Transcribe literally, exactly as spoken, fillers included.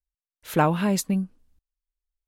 Flaghejsning